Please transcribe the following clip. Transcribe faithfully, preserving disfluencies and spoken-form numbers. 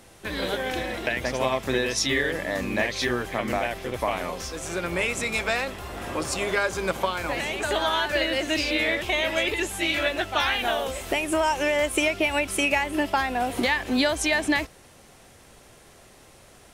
Thanks, Thanks a lot for this year, and next year we're coming back for the finals. This is an amazing event. We'll see you guys in the finals. Thanks a lot for this year. Can't wait to see you in the finals. Thanks a lot for this year. Can't wait to see you guys in the finals. Yeah, you'll see us next.